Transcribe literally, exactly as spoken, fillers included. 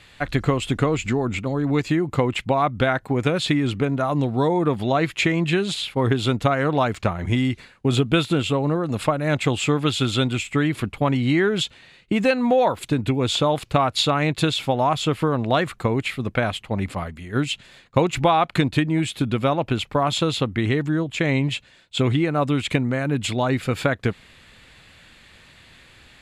Back to Coast to Coast, George Noory with you. Coach Bob back with us. He has been down the road of life changes for his entire lifetime. He was a business owner in the financial services industry for twenty years. He then morphed into a self-taught scientist, philosopher, and life coach for the past twenty-five years. Coach Bob continues to develop his process of behavioral change so he and others can manage life effectively.